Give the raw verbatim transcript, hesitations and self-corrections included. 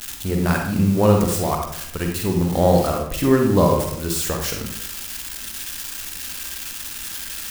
He had not eaten one of the flock, but had killed them all out of pure love of destruction.